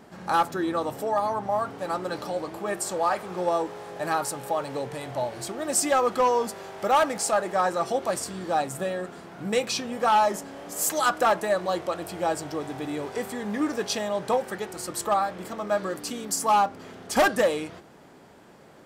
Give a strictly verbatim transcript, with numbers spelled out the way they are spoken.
After, you know, the four hour mark, then I'm going to call it quits so I can go out and have some fun and go paintballing. So we're going to see how it goes, but I'm excited, guys. I hope I see you guys there. Make sure you guys slap that damn like button if you guys enjoyed the video. If you're new to the channel, don't forget to subscribe. Become a member of Team Slap today.